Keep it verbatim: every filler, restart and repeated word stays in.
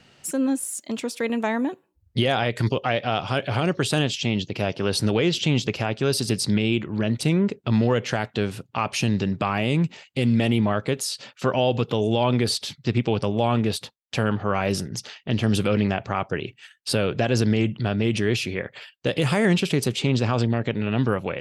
in this interest rate environment? Yeah, I compl- I uh, one hundred percent it's changed the calculus. And the way it's changed the calculus is it's made renting a more attractive option than buying in many markets for all but the longest, the people with the longest term horizons in terms of owning that property. So that is a, ma- a major issue here. The higher interest rates have changed the housing market in a number of ways.